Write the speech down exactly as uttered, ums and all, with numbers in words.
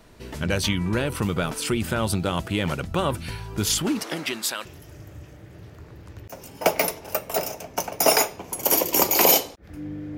And as you rev from about three thousand R P M and above, the sweet engine sound...